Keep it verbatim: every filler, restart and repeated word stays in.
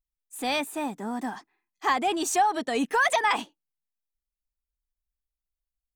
正々堂々派手に勝負と行こうじゃない。